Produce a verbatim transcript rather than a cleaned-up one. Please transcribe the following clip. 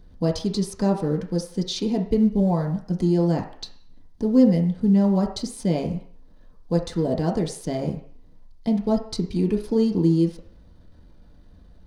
What he discovered was that she had been born of the elect, the women who know what to say, what to let others say, and what to beautifully leave